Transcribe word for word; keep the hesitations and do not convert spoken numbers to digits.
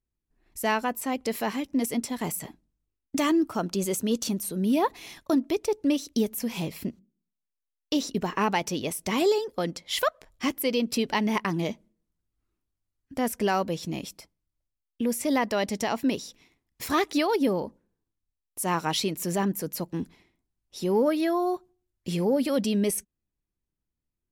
Sarah zeigte verhaltenes Interesse. Dann kommt dieses Mädchen zu mir und bittet mich, ihr zu helfen. Ich überarbeite ihr Styling und schwupp hat sie den Typ an der Angel. Das glaube ich nicht. Lucilla deutete auf mich. Frag Jojo. Sarah schien zusammenzuzucken. Jojo? Jojo, die Miss...